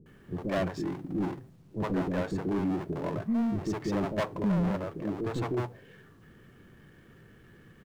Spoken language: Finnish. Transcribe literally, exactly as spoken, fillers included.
kärsii. Voidaan käydä se uimupuoleen. Siksi siellä on pakko olla energiaa. Mutta jos joku